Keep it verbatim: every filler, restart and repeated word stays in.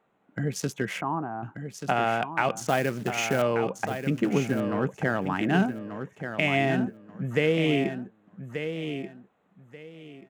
Her sister Shauna, her sister uh, Shauna, outside of the uh, show, I think it was show, in North Carolina, in North Carolina, and they, and they, they,